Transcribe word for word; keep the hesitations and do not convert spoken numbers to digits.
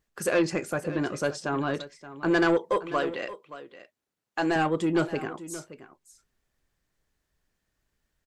because it only takes like a minute or so to download, and then I will upload it, and then I will do nothing else.